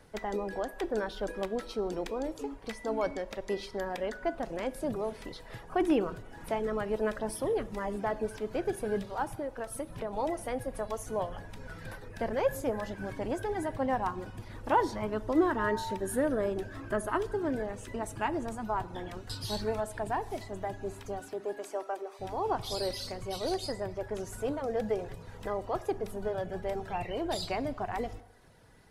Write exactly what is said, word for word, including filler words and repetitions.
Вітаємо в гості до нашої плавучої улюблениці, прісноводної тропічної рибки тернеці Glowfish. Ходімо! Ця неймовірна красуня має здатність світитися від власної краси в прямому сенсі цього слова. Тернеці можуть бути різними за кольорами – рожеві, помаранчеві, зелені та завжди вони яскраві за забарвленням. Важливо сказати, що здатність світитися у певних умовах у рибки з'явилася завдяки зусиллям людини. Науковці підсадили до ДНК риби гени коралів.